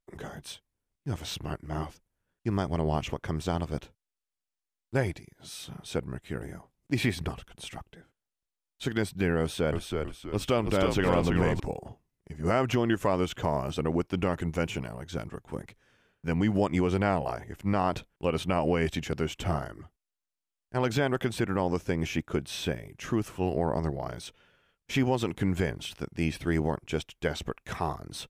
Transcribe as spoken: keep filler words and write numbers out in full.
Guards, you have a smart mouth. You might want to watch what comes out of it. Ladies, said Mercurio, this is not constructive. Cygnus Nero said, said, said Let's stop let's dancing stop around dancing the maypole. If you have joined your father's cause and are with the Dark Invention, Alexandra Quick, then we want you as an ally. If not, let us not waste each other's time. Alexandra considered all the things she could say, truthful or otherwise. She wasn't convinced that these three weren't just desperate cons.